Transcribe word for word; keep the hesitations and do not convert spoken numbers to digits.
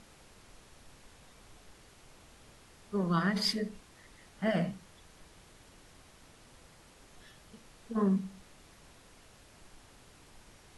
Tu acha? É. Hum.